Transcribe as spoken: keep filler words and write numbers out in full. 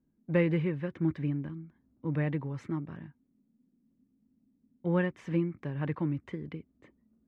böjde huvudet mot vinden och började gå snabbare. Årets vinter hade kommit tidigt,